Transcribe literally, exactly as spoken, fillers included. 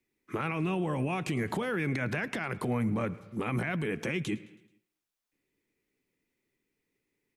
I don't know where a walking aquarium got that kind of coin, but I'm happy to take it.